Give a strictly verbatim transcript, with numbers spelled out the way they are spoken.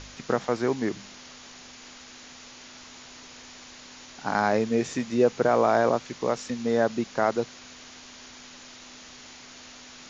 que para fazer o meu. Aí nesse dia pra lá ela ficou assim meio abicada.